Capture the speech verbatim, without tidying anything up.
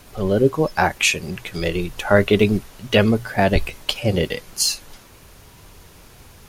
Political Action Committee targeting Democratic candidates.